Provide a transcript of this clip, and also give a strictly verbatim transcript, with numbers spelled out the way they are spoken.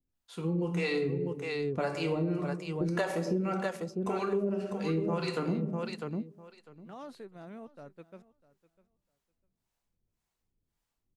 Supongo que, supongo que para ti igual, para ti igual, el café, sí, no el café, sí, como un lugar eh, favorito, ¿no? Favorito, ¿no? No, sí, a mí me gusta harto el café.